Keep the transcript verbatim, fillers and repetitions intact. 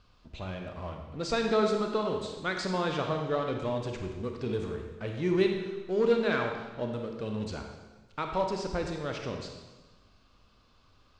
playing at home. And the same goes at McDonald's. Maximise your home ground advantage with McDelivery. Are you in? Order now on the McDonald's app. At participating restaurants,